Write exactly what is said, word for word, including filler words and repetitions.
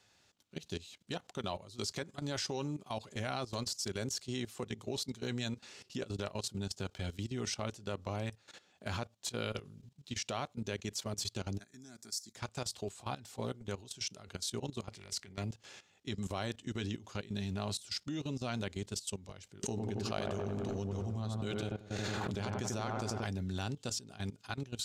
Richtig, ja, genau. Also das kennt man ja schon. Auch er, sonst Zelensky vor den großen Gremien. Hier also der Außenminister per Videoschalte dabei. Er hat äh, die Staaten der G zwanzig daran erinnert, dass die katastrophalen Folgen der russischen Aggression, so hat er das genannt, eben weit über die Ukraine hinaus zu spüren seien. Da geht es zum Beispiel um Getreide, um drohende Hungersnöte. Und er hat gesagt, dass einem Land, das in einen Angriffskrieg